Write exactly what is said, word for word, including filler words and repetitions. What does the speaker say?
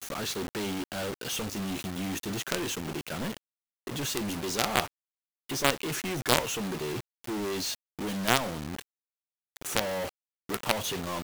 actually be uh, something you can use to discredit somebody, can it? It just seems bizarre. It's like if you've got somebody who is renowned for reporting on